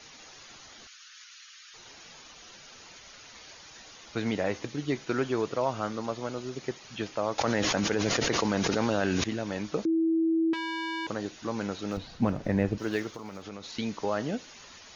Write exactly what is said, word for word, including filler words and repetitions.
Pues mira, este proyecto lo llevo trabajando más o menos desde que yo estaba con esta empresa que te comento que me da el filamento. Con ellos por lo menos unos, bueno, en ese proyecto por lo menos unos cinco años.